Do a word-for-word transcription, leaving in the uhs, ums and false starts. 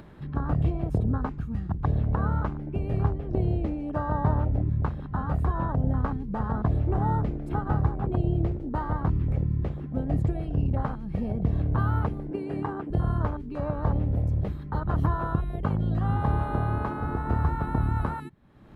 I cast my crown, I give it all. I fall, I bow, no turning back. Running straight ahead, I give the gift of a heart in love.